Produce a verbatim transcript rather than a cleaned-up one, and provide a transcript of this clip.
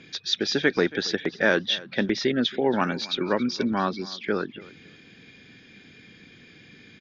specifically Pacific Edge, can be seen as forerunners to Robinson-Mars's trilogy.